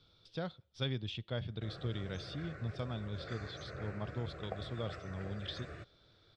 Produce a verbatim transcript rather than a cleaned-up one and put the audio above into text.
В гостях заведующий кафедрой истории России Национального исследовательского Мордовского государственного университета